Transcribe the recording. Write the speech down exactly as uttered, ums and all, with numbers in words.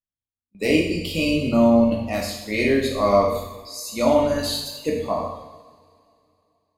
They became known as creators of Zionist hip hop.